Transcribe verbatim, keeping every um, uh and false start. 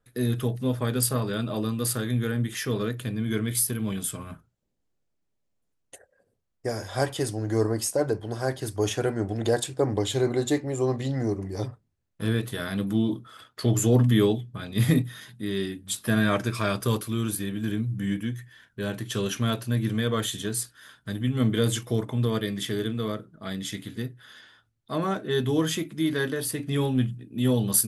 e, topluma fayda sağlayan, alanında saygın gören bir kişi olarak kendimi görmek isterim oyun sonu. Ya herkes bunu görmek ister de bunu herkes başaramıyor. Bunu gerçekten başarabilecek miyiz onu bilmiyorum ya. Evet, yani bu çok zor bir yol. Hani e, cidden hani artık hayata atılıyoruz diyebilirim. Büyüdük ve artık çalışma hayatına girmeye başlayacağız. Hani bilmiyorum, birazcık korkum da var, endişelerim de var aynı şekilde. Ama e, doğru şekilde ilerlersek niye olmuyor, niye olmasın